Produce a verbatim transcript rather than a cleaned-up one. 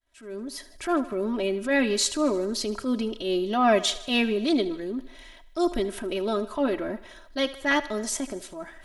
Rooms, trunk room, and various storerooms, including a large, airy linen room, opened from a long corridor like that on the second floor.